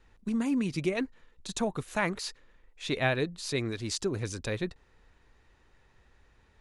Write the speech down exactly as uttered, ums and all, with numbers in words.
We may meet again, to talk of thanks," she added, seeing that he still hesitated.